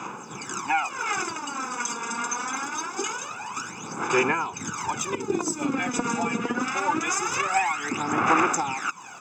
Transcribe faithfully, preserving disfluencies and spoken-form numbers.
Now. Okay, now, what you need is uh, extra line number four. This is your hanger coming from the top.